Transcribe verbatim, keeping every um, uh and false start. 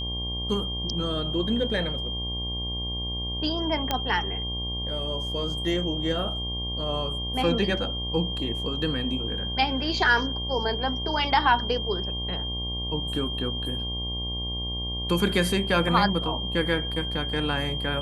तो अ, दो दिन का प्लान है मतलब? तीन दिन का प्लान है। फर्स्ट डे हो गया, फर्स्ट डे मेहंदी क्या था? ओके, फर्स्ट डे मेहंदी वगैरह। मेहंदी शाम को, मतलब टू एंड हाफ डे बोल सकते हैं। Okay okay okay. तो फिर कैसे क्या करना हाँ है तो बताओ, क्या क्या क्या क्या क्या लाएं, क्या